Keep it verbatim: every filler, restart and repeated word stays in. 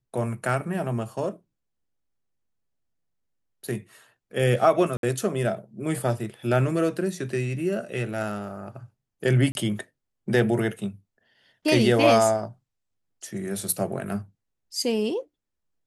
con carne a lo mejor. Sí. Eh, ah, bueno, de hecho, mira, muy fácil. La número tres yo te diría el, ah, el Big King de Burger King, ¿Qué que dices? lleva... Sí, eso está buena. Sí.